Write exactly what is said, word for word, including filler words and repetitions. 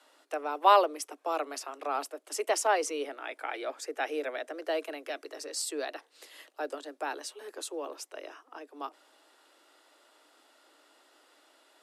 valmista parmesanraastetta. Sitä sai siihen aikaan jo, sitä hirveätä, mitä ei kenenkään pitäisi edes syödä. Laitoin sen päälle, se oli aika suolasta ja aika ma...